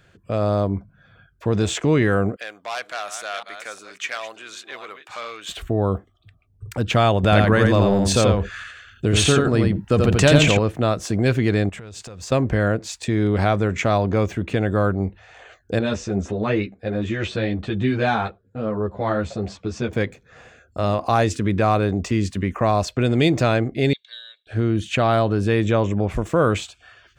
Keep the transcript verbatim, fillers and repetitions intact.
um, for this school year and, and bypass that because of the challenges it would have posed for a child of that, that grade, grade level. And so, so there's certainly the, the potential, potential, if not significant interest of some parents to have their child go through kindergarten in essence late. And as you're saying, to do that uh, requires some specific uh, I's to be dotted and T's to be crossed. But in the meantime, any parent whose child is age eligible for first